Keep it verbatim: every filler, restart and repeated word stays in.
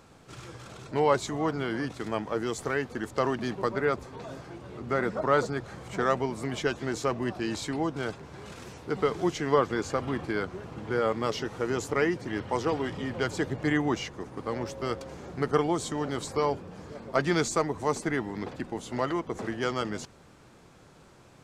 Ну а сегодня, видите, нам авиастроители второй день подряд дарят праздник. Вчера было замечательное событие, и сегодня это очень важное событие для наших авиастроителей, пожалуй, и для всех и перевозчиков, потому что на крыло сегодня встал один из самых востребованных типов самолетов региональный.